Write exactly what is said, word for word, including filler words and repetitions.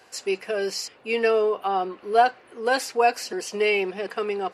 because, you know, um, Le- Les Wexner's name had coming up